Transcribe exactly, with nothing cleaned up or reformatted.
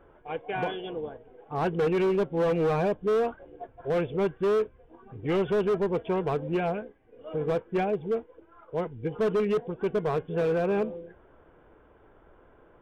आज क्या आयोजन हुआ है? आज मेहंदी रंगने का प्रोग्राम हुआ है अपने यहाँ, और इसमें से डेढ़ सौ से ऊपर बच्चों ने भाग लिया है, शुरुआत किया है इसमें, और दिन पर दिन ये प्रतियोगिता बढ़ाते चले जा रहे हैं हम।